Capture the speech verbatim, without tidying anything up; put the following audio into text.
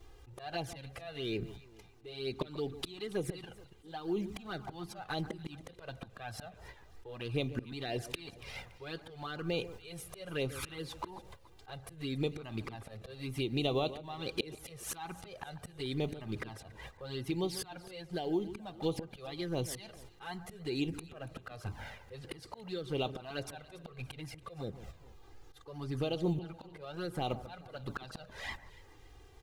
acerca de, de cuando quieres hacer la última cosa antes de irte para tu casa. Por ejemplo, mira, es que voy a tomarme este refresco antes de irme para mi casa. Entonces dice, mira, voy a tomarme este zarpe antes de irme para mi casa. Cuando decimos zarpe es la última cosa que vayas a hacer antes de irte para tu casa. Es, es curioso la palabra zarpe porque quiere decir como, como si fueras un barco que vas a zarpar para tu casa.